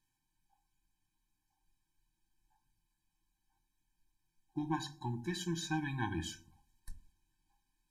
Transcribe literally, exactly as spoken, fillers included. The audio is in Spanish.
Uvas con queso saben a beso.